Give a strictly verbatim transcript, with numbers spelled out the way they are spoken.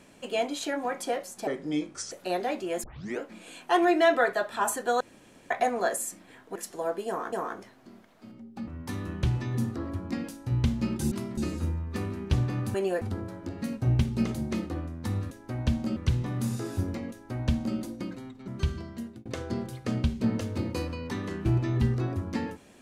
Again, to share more tips, techniques, and ideas. And remember, the possibilities are endless. We'll explore beyond. When you